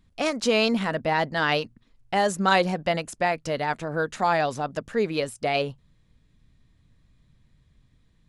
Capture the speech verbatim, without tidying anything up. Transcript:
Aunt Jane had a bad night, as might have been expected after her trials of the previous day.